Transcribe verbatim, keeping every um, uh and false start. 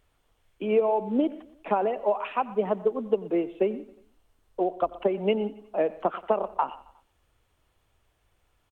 iyo mid kale oo axadii hadda u dambeysay uu qabtay nin takhtar ah